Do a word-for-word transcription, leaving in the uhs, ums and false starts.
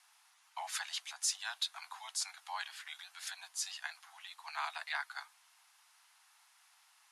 Auffällig platziert am kurzen Gebäudeflügel befindet sich ein polygonaler Erker.